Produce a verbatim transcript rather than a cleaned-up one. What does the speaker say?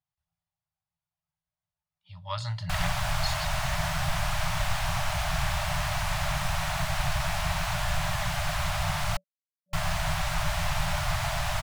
He wasn't an alchemist.